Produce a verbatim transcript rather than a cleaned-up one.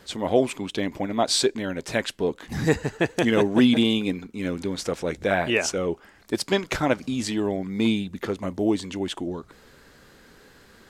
So from a homeschool standpoint, I'm not sitting there in a textbook, you know, reading and, you know, doing stuff like that. Yeah. So it's been kind of easier on me because my boys enjoy schoolwork.